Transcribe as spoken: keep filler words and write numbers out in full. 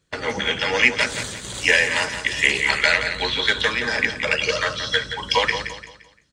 cuarenta bolitas y además que se mandaron recursos extraordinarios para ayudar a nuestros agricultores.